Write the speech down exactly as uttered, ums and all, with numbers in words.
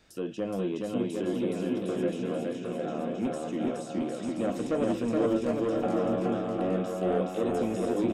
So generally, it's generally in the professional uh, mixed studio. Now for television work and for editing suite,